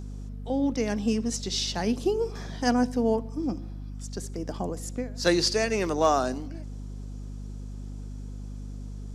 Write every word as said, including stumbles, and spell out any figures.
all down here was just shaking, and I thought, hmm, must just be the Holy Spirit. So you're standing in the line.